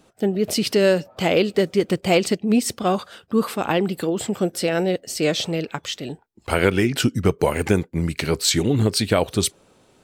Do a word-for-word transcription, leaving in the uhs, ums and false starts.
dann wird sich der Teil, der, der Teilzeitmissbrauch durch vor allem die großen Konzerne sehr schnell abstellen. Parallel zur überbordenden Migration hat sich auch das